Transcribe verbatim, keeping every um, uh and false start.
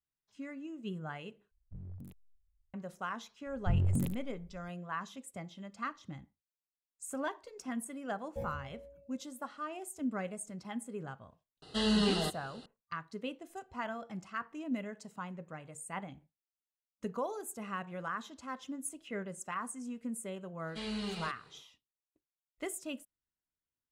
Cure U V light. The flash cure light is emitted during lash extension attachment. Select intensity level five, which is the highest and brightest intensity level. To do so, activate the foot pedal and tap the emitter to find the brightest setting. The goal is to have your lash attachment secured as fast as you can say the word flash. This takes